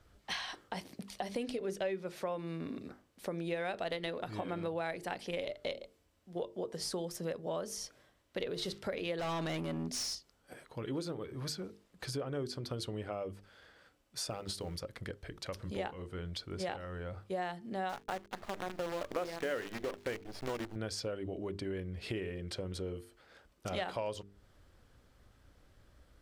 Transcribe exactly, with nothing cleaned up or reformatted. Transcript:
I th- I think it was over from from Europe. I don't know. I can't yeah. remember where exactly it, it what what the source of it was, but it was just pretty alarming. And it wasn't. It wasn't because I know sometimes when we have sandstorms that can get picked up and brought yeah. over into this yeah. area. Yeah. No, I, I can't remember what. That's yeah. scary. You got to think it's not even necessarily what we're doing here in terms of uh, yeah. cars.